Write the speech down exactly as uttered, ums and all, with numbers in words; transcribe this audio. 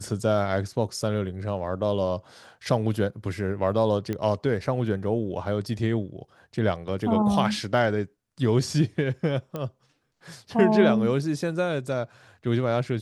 次在 Xbox 三六零上玩到了上古卷，不是玩到了这个哦，对，上古卷轴五还有 G T A 五这两个这个跨时代的游戏，哦、就是这两个游戏现在在游戏玩家社